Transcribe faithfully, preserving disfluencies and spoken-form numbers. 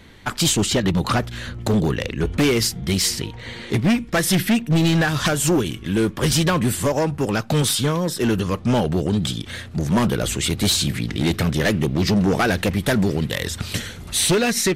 Parti social-démocrate congolais, le P S D C. Et puis, Pacifique Nininahazoe, le président du Forum pour la conscience et le développement au Burundi, mouvement de la société civile. Il est en direct de Bujumbura, la capitale burundaise. Cela s'est